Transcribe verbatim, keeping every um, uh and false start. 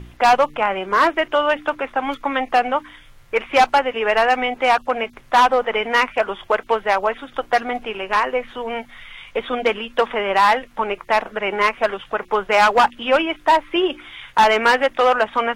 que además de todo esto que estamos comentando, el CIAPA deliberadamente ha conectado drenaje a los cuerpos de agua. Eso es totalmente ilegal, es un es un delito federal conectar drenaje a los cuerpos de agua, y hoy está así. Además de todas las zonas